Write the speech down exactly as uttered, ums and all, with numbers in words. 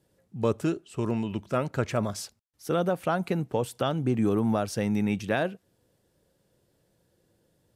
Batı sorumluluktan kaçamaz. Sırada Frankenpost'tan bir yorum var sayın dinleyiciler.